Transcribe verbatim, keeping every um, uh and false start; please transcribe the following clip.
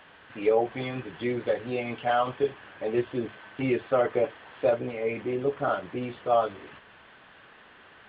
Ethiopians, the Jews that he encountered, and this is, he is circa seventy A D. Look on, these stars.